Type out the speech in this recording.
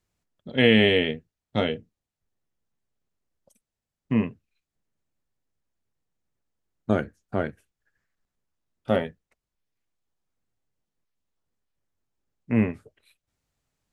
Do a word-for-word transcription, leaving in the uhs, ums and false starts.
ええ、はい。うん。はい。はい。はい。うん。